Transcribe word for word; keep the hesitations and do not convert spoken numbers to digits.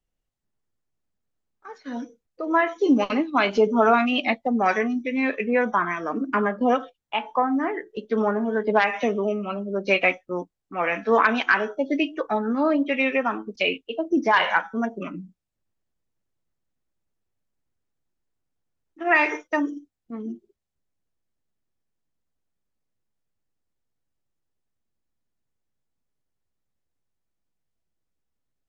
আচ্ছা, তোমার কি মনে হয় যে ধরো আমি একটা মডার্ন ইন্টেরিয়র বানালাম, আমার ধরো এক কর্নার একটু মনে হলো যে, বা একটা রুম মনে হলো যে এটা একটু মডার্ন, তো আমি আরেকটা যদি একটু অন্য ইন্টেরিয়রে বানাতে চাই, এটা কি যায়? আর তোমার কি মনে হয়? ধরো একটা হুম